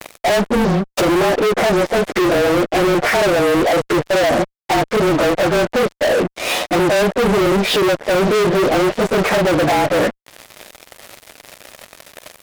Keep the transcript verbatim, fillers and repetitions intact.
Altman did not recover functionally and entirely as before, after the birth of her firstborn, and both of whom she looked so deeply anxious and troubled about her.